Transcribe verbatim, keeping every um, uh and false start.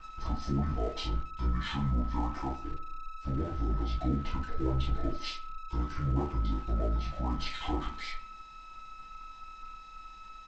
For forty oxen, then be sure you are very careful, for one of them has gold-tipped horns and hoofs, and the king reckons it among his greatest treasures.